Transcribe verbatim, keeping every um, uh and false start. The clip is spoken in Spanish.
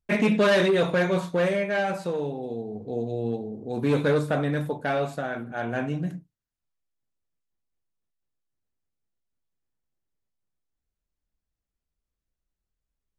¿Qué tipo de videojuegos juegas o, o- o videojuegos también enfocados al, al anime?